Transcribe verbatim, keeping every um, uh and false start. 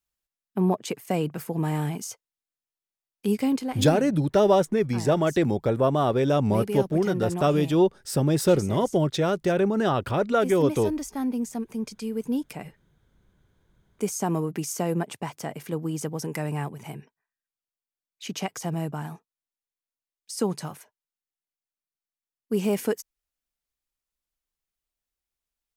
and watch it fade before my eyes. Are you going to let him? જ્યારે દૂતાવાસને visa માટે મોકલવામાં આવેલા મહત્વપૂર્ણ દસ્તાવેજો સમયસર ન પહોંચ્યા ત્યારે મને આઘાત લાગ્યો હતો. Is the misunderstanding something to do with Nico? This summer would be so much better if Louisa wasn't going out with him. She checks her mobile. Sort of. We hear footsteps.